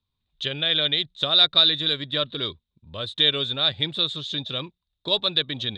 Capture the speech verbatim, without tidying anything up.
చెన్నైలోని చాలా కాలేజీల విద్యార్థులు బస్ డే రోజున హింస సృష్టించడం కోపం తెప్పించింది.